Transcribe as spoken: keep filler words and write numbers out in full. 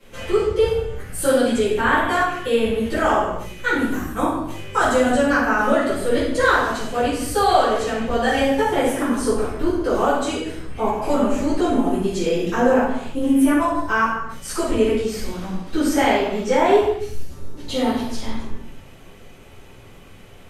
Tutti, sono D J Parda e mi trovo a Milano. Oggi è una giornata molto soleggiata, c'è fuori il sole, c'è un po' d'aretta fresca, ma soprattutto oggi ho conosciuto nuovi D J. Allora, iniziamo a scoprire chi sono. Tu sei D J? Giorgia.